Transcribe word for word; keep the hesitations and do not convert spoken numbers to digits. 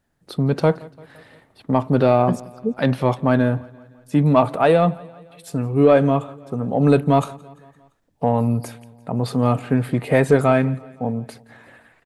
zum Mittag. Ich mache mir Was da isst du? einfach meine sieben, acht Eier, die ich zu einem Rührei mache, zu einem Omelett mache. Und da muss immer schön viel Käse rein und